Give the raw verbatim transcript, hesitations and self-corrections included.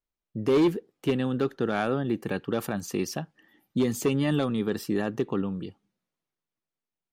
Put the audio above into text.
Dave tiene un doctorado en literatura francesa y enseña en la Universidad de Columbia.